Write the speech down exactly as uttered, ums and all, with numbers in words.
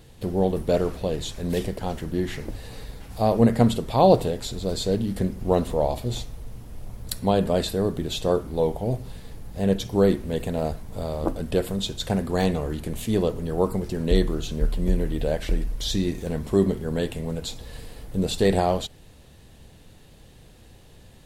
the world a better place and make a contribution. Uh, when it comes to politics, as I said, you can run for office. My advice there would be to start local, and it's great making a, uh, a difference. It's kind of granular. You can feel it when you're working with your neighbors in your community to actually see an improvement you're making when it's in the State House.